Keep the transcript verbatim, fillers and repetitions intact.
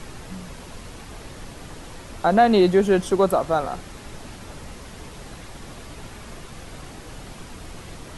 啊，那你就是吃过早饭了？